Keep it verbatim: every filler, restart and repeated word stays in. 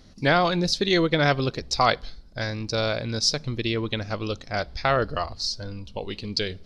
Now in this video we're going to have a look at type, and uh, in the second video we're going to have a look at paragraphs and what we can do.